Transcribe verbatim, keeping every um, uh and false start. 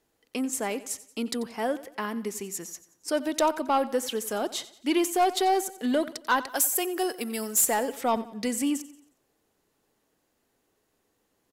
insights into health and diseases. So if we talk about this research, the researchers looked at a single immune cell from disease